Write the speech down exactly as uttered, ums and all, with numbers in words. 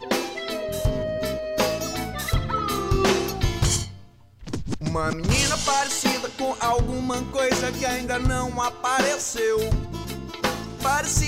Uma menina parecida com alguma coisa que ainda não apareceu. Parecia